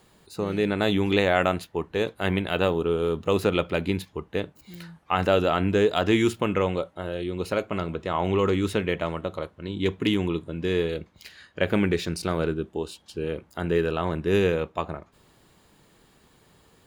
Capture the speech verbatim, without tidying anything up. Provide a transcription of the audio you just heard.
So வந்து என்னென்னா இவங்களே ஆட்-ஆன்ஸ் போட்டு ஐ மீன் அதான் ஒரு ப்ரௌசரில் ப்ளகின்ஸ் போட்டு அதாவது அந்த அதை யூஸ் பண்ணுறவங்க இவங்க செலக்ட் பண்ணாங்க பற்றி அவங்களோட யூசர் டேட்டா மட்டும் கலெக்ட் பண்ணி எப்படி இவங்களுக்கு வந்து ரெக்கமெண்டேஷன்ஸ்லாம் வருது போஸ்ட்ஸு அந்த இதெல்லாம் வந்து பார்க்குறாங்க.